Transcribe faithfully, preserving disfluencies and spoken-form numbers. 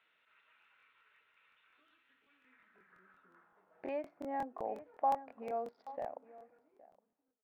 песня go fuck yourself.